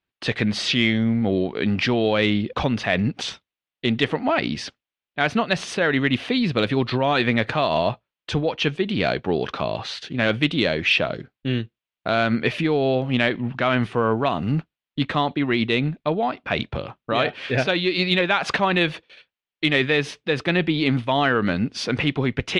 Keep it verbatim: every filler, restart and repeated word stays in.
to consume or enjoy content in different ways. Now, it's not necessarily really feasible if you're driving a car to watch a video broadcast, you know, a video show. Mm. Um, if you're, you know, going for a run, you can't be reading a white paper, right? Yeah, yeah. So, you you know, that's kind of, you know, there's there's going to be environments and people who particularly